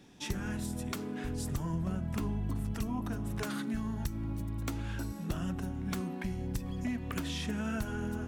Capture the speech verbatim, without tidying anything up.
Счастье снова друг в друга вдохнем. Надо любить и прощать.